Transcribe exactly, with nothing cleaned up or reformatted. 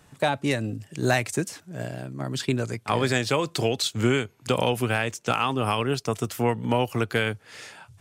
K P N lijkt het. Uh, maar misschien dat ik... Nou, we zijn zo trots, we, de overheid, de aandeelhouders, dat het voor mogelijke